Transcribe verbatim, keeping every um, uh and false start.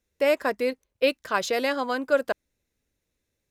ते खातीर एक खाशेलें हवन करतात.